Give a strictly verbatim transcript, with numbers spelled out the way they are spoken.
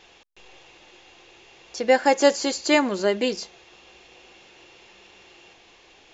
тебя хотят систему забить